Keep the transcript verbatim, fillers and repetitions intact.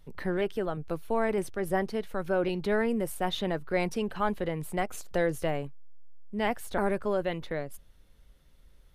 curriculum before it is presented for voting during the session of granting confidence next Thursday. Next article of interest.